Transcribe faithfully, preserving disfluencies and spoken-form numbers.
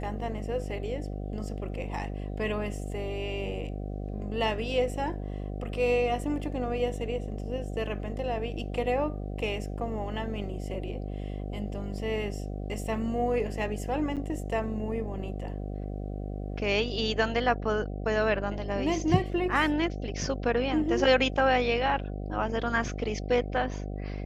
cantan esas series, no sé por qué, pero este, la vi esa, porque hace mucho que no veía series, entonces de repente la vi y creo que es como una miniserie, entonces está muy, o sea, visualmente está muy bonita. Ok, ¿y dónde la puedo, puedo ver? ¿Dónde la viste? Netflix. Ah, Netflix, súper bien, uh-huh. Entonces ahorita voy a llegar, me voy a hacer unas crispetas